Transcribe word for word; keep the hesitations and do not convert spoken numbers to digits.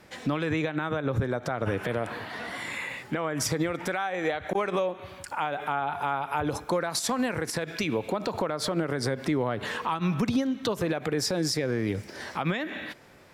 No le diga nada a los de la tarde, pero... No, el Señor trae de acuerdo a, a, a, a los corazones receptivos. ¿Cuántos corazones receptivos hay? Hambrientos de la presencia de Dios. Amén.